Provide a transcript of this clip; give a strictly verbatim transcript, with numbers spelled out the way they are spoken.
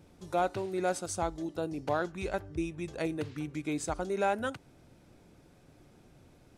gatong nila sa sagutan ni Barbie at David ay nagbibigay sa kanila ng